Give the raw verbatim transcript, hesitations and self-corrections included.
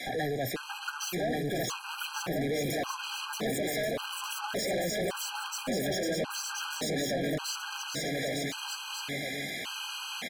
la duración la duración a nivel de reforzar escalación